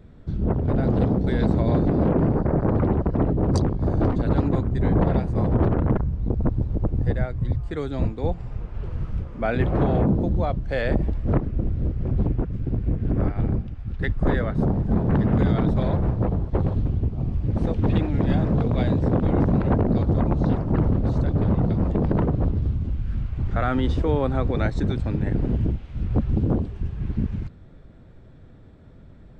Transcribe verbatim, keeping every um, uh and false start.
바닷경구에서 자전거 길을 따라서 대략 일 킬로미터 정도 말리포 포구 앞에 아, 데크에 왔습니다. 데크에 와서 서핑을 위한 요가 연습을 오늘부터 조금씩 시작해볼까 합니다. 바람이 시원하고 날씨도 좋네요.